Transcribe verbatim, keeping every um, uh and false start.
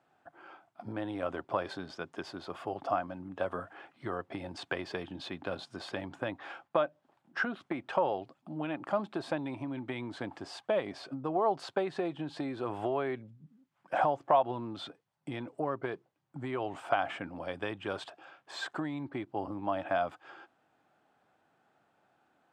many other places that this is a full-time endeavor. European Space Agency does the same thing. But truth be told, when it comes to sending human beings into space, the world's space agencies avoid health problems in orbit the old-fashioned way. They just screen people who might have